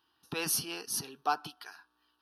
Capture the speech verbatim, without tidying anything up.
Especie selvática.